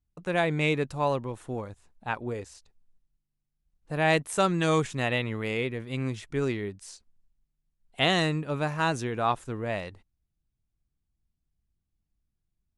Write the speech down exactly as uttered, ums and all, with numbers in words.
that I made a tolerable fourth at whist, that I had some notion at any rate of English billiards, and of a hazard off the red.